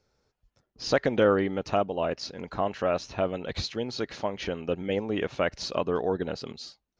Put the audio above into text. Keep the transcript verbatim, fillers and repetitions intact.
Secondary metabolites, in contrast, have an extrinsic function that mainly affects other organisms.